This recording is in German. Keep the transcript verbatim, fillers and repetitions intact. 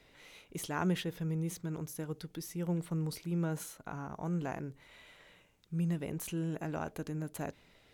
islamische Feminismen und Stereotypisierung von Muslimas äh, online. Mina Wenzel erläutert in der Zeit: